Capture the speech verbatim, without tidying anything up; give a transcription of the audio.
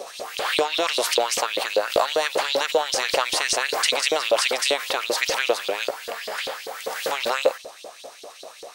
Yolluyoruz Osman sahilinde. Amboy boyunda Bonzel kamçıysa çekicimiz var. Çekici yapacağız. Getiriyoruz buraya. Burada